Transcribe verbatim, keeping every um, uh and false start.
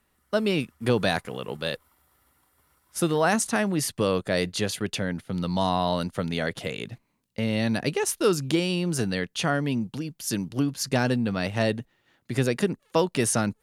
let me go back a little bit. So the last time we spoke, I had just returned from the mall and from the arcade. And I guess those games and their charming bleeps and bloops got into my head because I couldn't focus on